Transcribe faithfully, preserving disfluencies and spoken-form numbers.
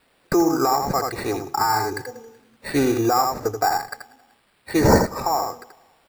to laugh at him, and he laughed back. His heart